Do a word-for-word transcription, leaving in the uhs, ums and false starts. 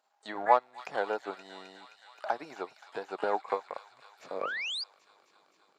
you want careless only. I think it's a there's a bell curve ah. Uh,